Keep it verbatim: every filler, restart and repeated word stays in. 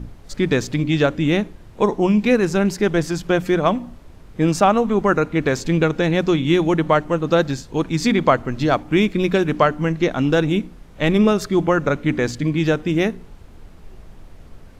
उसकी टेस्टिंग की जाती है और उनके रिजल्ट्स के बेसिस पे फिर हम इंसानों के ऊपर रख के टेस्टिंग करते हैं। तो ये वो डिपार्टमेंट होता है जिस और इसी डिपार्टमेंट जी आप प्री क्लिनिकल डिपार्टमेंट के अंदर ही एनिमल्स के ऊपर ड्रग की टेस्टिंग की जाती है।